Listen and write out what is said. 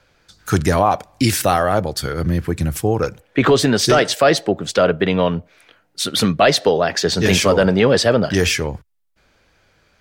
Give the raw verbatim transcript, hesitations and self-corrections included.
could go up if they are able to. I mean, if we can afford it. Because in the States, yeah. Facebook have started bidding on some, some baseball access and yeah, things sure. like that in the U S, haven't they? Yeah, sure.